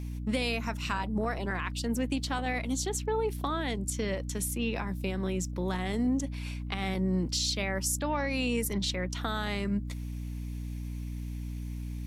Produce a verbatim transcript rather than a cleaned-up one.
they have had more interactions with each other. And it's just really fun to, to see our families blend and share stories and share time.